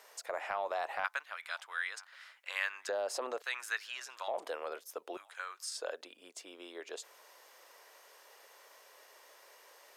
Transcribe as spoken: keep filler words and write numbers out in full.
It's kind of how that happened, how he got to where he is, and uh, some of the things that he is involved in, whether it's the Blue Coats, uh, D E T V, or just